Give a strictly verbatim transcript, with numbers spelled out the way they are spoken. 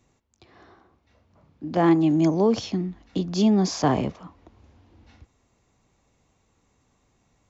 даня милохин и дина саева